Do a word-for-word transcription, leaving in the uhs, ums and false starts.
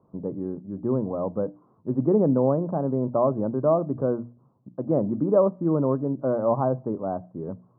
that you're you're doing well. But is it getting annoying kind of being thought as the underdog? Because, again, you beat L S U and Oregon, or Ohio State last year.